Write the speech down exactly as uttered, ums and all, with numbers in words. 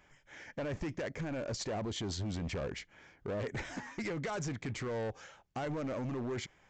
And I think that kind of establishes who's in charge, right? You know, God's in control. I want to, I'm going to worship